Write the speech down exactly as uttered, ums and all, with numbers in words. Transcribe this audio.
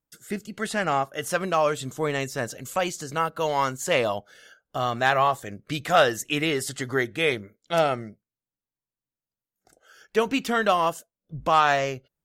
fifty percent off at seven dollars and forty-nine cents. And Feist does not go on sale um, that often because it is such a great game. Um, don't be turned off by